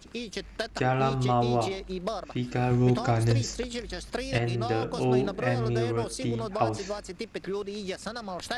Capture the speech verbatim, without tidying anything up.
Jalan Mawar, Figaro Gardens, and the Old Admiralty House.